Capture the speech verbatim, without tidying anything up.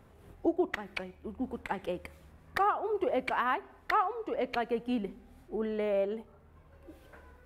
ukuxakeka. Xa umntu exa hayi xa umntu exakekile ulele.